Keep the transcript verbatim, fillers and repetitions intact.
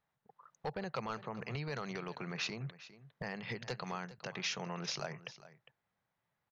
Open a command prompt anywhere on your local machine and hit the command that is shown on the slide.